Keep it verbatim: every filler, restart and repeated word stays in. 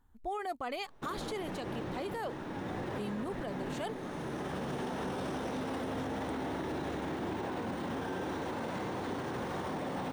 પૂર્ણપણે આશ્ચર્યચકિત થઈ ગયો. તેમનું પ્રદર્શન